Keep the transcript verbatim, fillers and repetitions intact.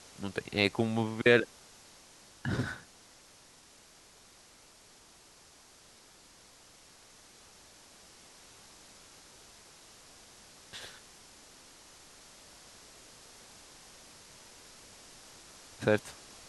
Não tem. É como ver. Certo?